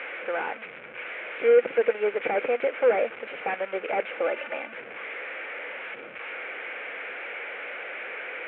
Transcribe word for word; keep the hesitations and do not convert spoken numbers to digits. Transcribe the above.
garage. If we're going to use a tri-tangent fillet, which is found under the edge fillet command.